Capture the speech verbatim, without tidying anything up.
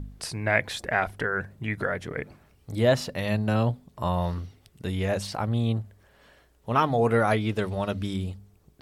What's next after you graduate? Yes and no. Um, the yes, I mean, when I'm older, I either want to be